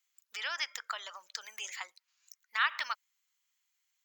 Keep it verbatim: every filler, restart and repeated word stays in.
விரோதித்துக் கொள்ளவும் துணிந்தீர்கள். நாட்டு